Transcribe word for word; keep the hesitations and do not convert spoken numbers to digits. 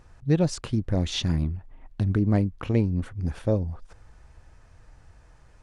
Let us keep our shame, and be made clean from the filth.